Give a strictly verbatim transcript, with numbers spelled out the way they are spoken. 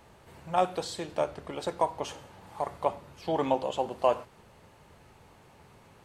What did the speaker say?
Näyttäisi siltä, että kyllä se kakkosharkka suurimmalta osalta tai